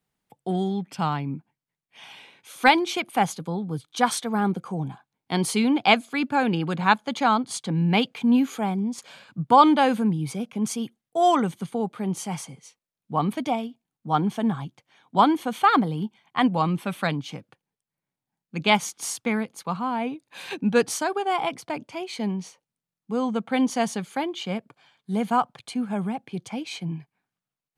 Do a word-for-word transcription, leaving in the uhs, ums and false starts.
for all time. Friendship Festival was just around the corner, and soon every pony would have the chance to make new friends, bond over music, and see all of the four princesses. One for day, one for night, one for family, and one for friendship. The guests' spirits were high, but so were their expectations. Will the Princess of Friendship live up to her reputation?